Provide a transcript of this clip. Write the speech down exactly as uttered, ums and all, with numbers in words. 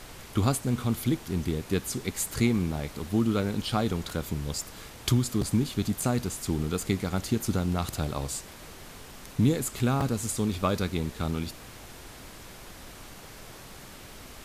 Du hast einen Konflikt in dir, der zu Extremen neigt, obwohl du deine Entscheidung treffen musst. Tust du es nicht, wird die Zeit es tun und das geht garantiert zu deinem Nachteil aus. Mir ist klar, dass es so nicht weitergehen kann und ich